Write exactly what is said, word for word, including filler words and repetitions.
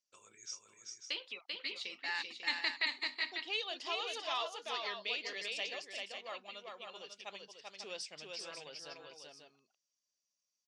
Thank you. Thank Appreciate you. that. Appreciate that. Well, Caitlin, tell us about what your major is. I know you are one of the people that's coming to us from a journalism